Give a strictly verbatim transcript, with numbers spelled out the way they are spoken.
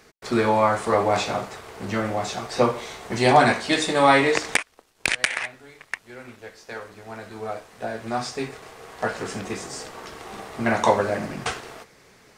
to the O R for a washout, a joint washout. So if you have an acute synovitis, very angry, you don't inject steroids. You want to do a diagnostic arthrocentesis. I'm going to cover that in a minute.